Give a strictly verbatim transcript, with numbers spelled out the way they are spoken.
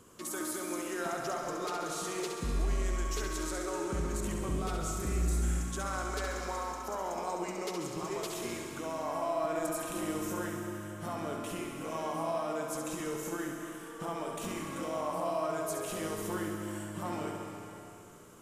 Six in one year, I drop a lot of shit. We in the trenches, ain't no limits, keep a lot of sticks. Giant man, where I'm from, all we know is blitz. I'ma keep going hard and to kill free. I'ma keep going hard and to kill free. I'ma keep going hard and to kill free. I'ma